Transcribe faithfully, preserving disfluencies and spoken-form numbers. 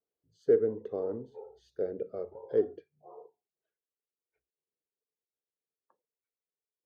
seven times stand up eight.